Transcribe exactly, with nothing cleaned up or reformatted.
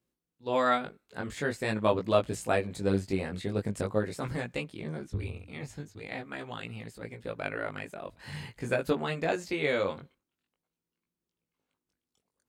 Laura, I'm sure Sandoval would love to slide into those D Ms. You're looking so gorgeous. Oh my God, thank you. You're so sweet. You're so sweet. I have my wine here so I can feel better about myself. Because that's what wine does to you.